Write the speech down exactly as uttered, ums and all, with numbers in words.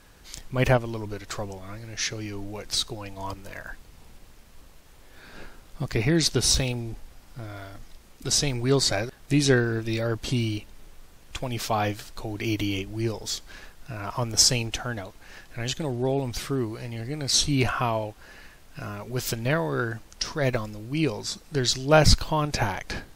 might have a little bit of trouble. I'm going to show you what's going on there. Okay, here's the same uh, the same wheel set. These are the R P twenty-five code eighty-eight wheels uh, on the same turnout. And I'm just going to roll them through, and you're going to see how uh, with the narrower tread on the wheels, there's less contact